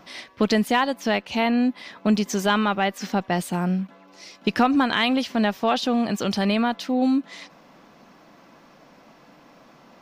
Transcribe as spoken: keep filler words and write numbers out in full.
Potenziale zu erkennen und die Zusammenarbeit zu verbessern. Wie kommt man eigentlich von der Forschung ins Unternehmertum?